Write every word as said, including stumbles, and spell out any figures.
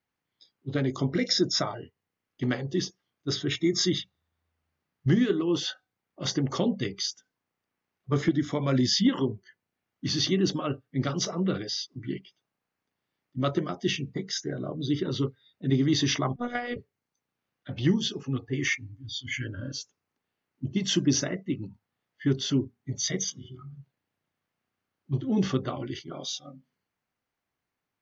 oder eine komplexe Zahl gemeint ist, das versteht sich mühelos aus dem Kontext. Aber für die Formalisierung ist es jedes Mal ein ganz anderes Objekt. Die mathematischen Texte erlauben sich also eine gewisse Schlamperei, Abuse of Notation, wie es so schön heißt. Und die zu beseitigen, führt zu entsetzlich langen und unverdaulichen Aussagen.